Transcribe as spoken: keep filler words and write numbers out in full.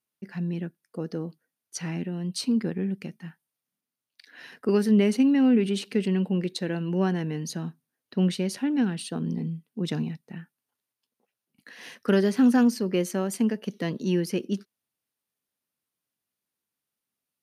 감미롭고도 자유로운 친교를 느꼈다. 그것은 내 생명을 유지시켜주는 공기처럼 무한하면서 동시에 설명할 수 없는 우정이었다. 그러자 상상 속에서 생각했던 이웃의 이